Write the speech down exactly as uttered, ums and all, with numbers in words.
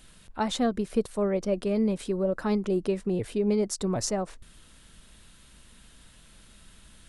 I shall be fit for it again if you will kindly give me a few minutes to myself.